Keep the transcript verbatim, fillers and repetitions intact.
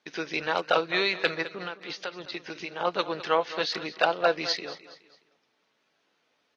longitudinal d'àudio i també d'una pista longitudinal de control facilitant l'edició.